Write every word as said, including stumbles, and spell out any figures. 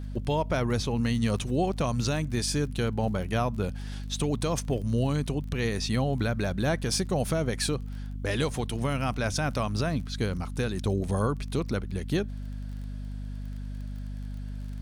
Au pop à WrestleMania trois, Tom Zank décide que, bon, ben regarde, c'est trop tough pour moi, trop de pression, blablabla. Qu'est-ce qu'on fait avec ça? Ben là, il faut trouver un remplaçant à Tom Zank, parce que Martel est over, puis tout, le, le kit.